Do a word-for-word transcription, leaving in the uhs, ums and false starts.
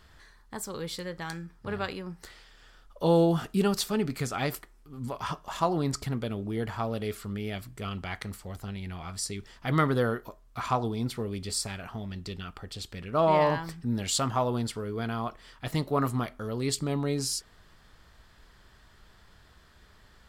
That's what we should have done. What yeah. about you? Oh, you know, it's funny because I've Halloween's kind of been a weird holiday for me. I've gone back and forth on it. You know, obviously, I remember there are Halloweens where we just sat at home and did not participate at all. Yeah. And there's some Halloweens where we went out. I think one of my earliest memories